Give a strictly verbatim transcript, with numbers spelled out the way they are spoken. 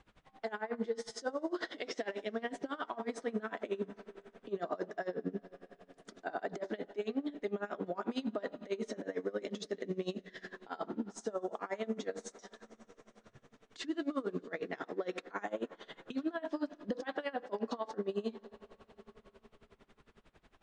And I'm just so ecstatic. I mean, it's not obviously not a, you know, a, a, a definite thing. They might not want me, but they said that they're really interested in me. Um, so I am just to the moon right now. Like, I, even though I, the fact that I got a phone call from me